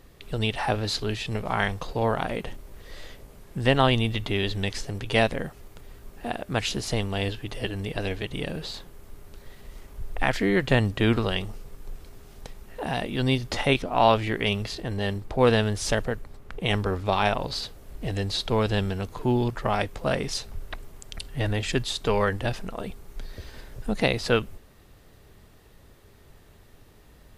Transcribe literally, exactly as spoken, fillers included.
you'll need to have a solution of iron chloride. Then all you need to do is mix them together, uh, much the same way as we did in the other videos. After you're done doodling, uh, you'll need to take all of your inks and then pour them in separate amber vials and then store them in a cool, dry place. And they should store indefinitely. Okay, so